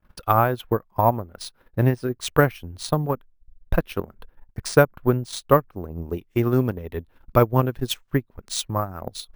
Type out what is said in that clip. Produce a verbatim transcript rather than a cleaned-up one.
His eyes were ominous, and his expression somewhat petulant, except when startlingly illuminated by one of his frequent smiles.